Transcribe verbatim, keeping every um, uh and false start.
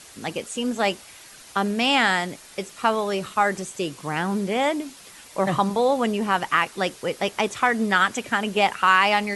Like, it seems like a man, it's probably hard to stay grounded or humble when you have act like, like it's hard not to kind of get high on your